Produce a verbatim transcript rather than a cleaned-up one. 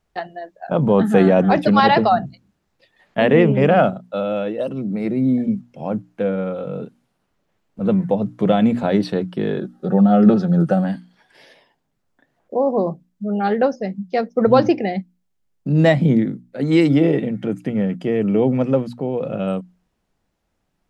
जानना था। अब बहुत सही हाँ। आदमी और चुना है तुम्हारा तुमने। कौन है? अरे मेरा हम्म। अ, यार मेरी बहुत अ, मतलब बहुत पुरानी ख्वाहिश है कि रोनाल्डो से मिलता मैं। ओहो, रोनाल्डो से क्या फुटबॉल हम्म। सीख रहे हैं? नहीं, ये ये इंटरेस्टिंग है कि लोग मतलब उसको